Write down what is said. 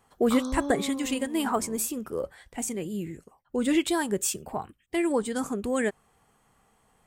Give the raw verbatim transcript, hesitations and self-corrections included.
我觉得他本身就是一个内耗型的性格，他现在抑郁了，我觉得是这样一个情况。但是我觉得很多人